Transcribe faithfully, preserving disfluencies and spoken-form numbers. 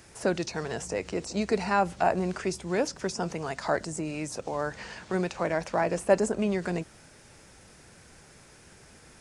So deterministic. It's, you could have uh, an increased risk for something like heart disease or rheumatoid arthritis. That doesn't mean you're going to